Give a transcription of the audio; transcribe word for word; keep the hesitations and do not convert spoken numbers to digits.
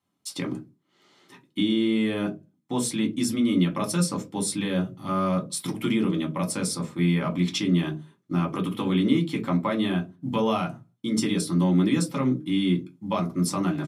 системы. И после изменения процессов, после э, структурирования процессов и облегчения э, продуктовой линейки компания была интересна новым инвесторам, и Банк Национальный